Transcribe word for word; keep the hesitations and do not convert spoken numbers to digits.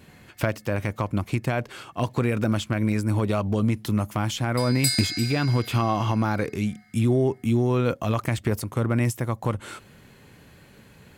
feltételekkel kapnak hitelt, akkor érdemes megnézni, hogy abból mit tudnak vásárolni. És igen, hogyha ha már jó, jól a lakáspiacon körbenéztek, akkor